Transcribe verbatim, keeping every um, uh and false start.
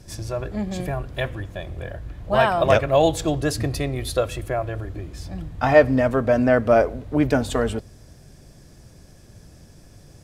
pieces of it. Mm-hmm. She found everything there. Wow. Like, like yep. an old school discontinued stuff, she found every piece. I have never been there, but we've done stories with